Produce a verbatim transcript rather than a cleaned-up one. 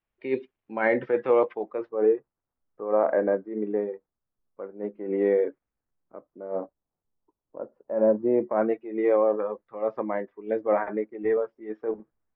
कि माइंड पे थोड़ा फोकस बढ़े, थोड़ा एनर्जी मिले पढ़ने के लिए अपना, बस एनर्जी पाने के लिए और थोड़ा सा माइंडफुलनेस बढ़ाने के लिए, बस ये सब